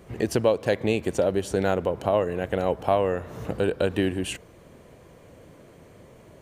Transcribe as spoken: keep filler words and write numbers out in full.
It's about technique. It's obviously not about power. You're not going to outpower a, a dude who's